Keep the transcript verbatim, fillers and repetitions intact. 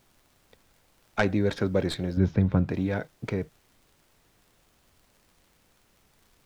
Hay diversas variaciones de esta infantería que